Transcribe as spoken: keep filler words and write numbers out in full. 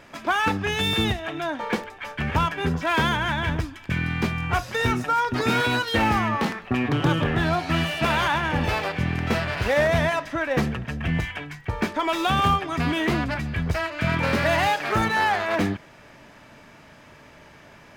Poppin', poppin' time. I feel so good, y'all. That's a real good time. Yeah, pretty, come along with me.